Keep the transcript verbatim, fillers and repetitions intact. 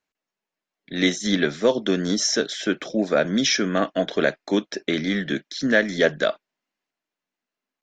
Les îles Vordonis se trouvent à mi-chemin entre la côte et l'île de Kynaliada.